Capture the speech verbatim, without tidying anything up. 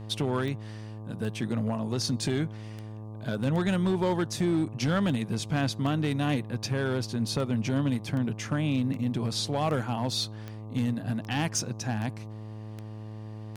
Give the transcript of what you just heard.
story that you're going to want to listen to. Uh, then we're going to move over to Germany. This past Monday night, a terrorist in southern Germany turned a train into a slaughterhouse in an axe attack.